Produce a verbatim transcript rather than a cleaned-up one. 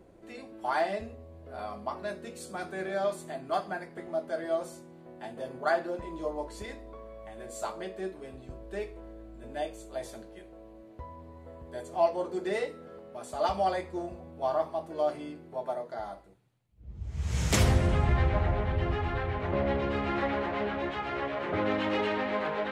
The wine, uh, magnetic materials and not magnetic materials, and then write down in your worksheet and then submit it when you take the next lesson kit. That's all for today. Wassalamualaikum warahmatullahi wabarakatuh.